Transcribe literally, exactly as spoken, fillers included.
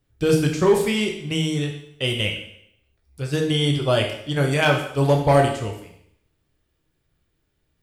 Does the trophy need a name? Does it need, like, you know, you have the Lombardi Trophy.